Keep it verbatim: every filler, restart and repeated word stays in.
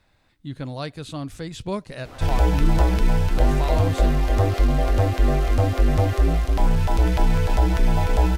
You can like us on Facebook at Talk New Harmony, or follow us at